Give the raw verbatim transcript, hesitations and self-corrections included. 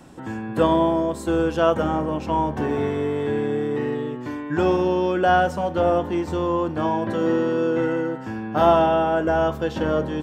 Dans ce jardin enchanté, Lola s'endort grisonnante à la fraîcheur du